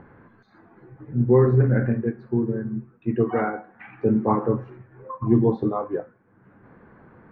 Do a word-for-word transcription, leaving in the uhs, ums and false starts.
Berzin attended school in Titograd, then part of Yugoslavia.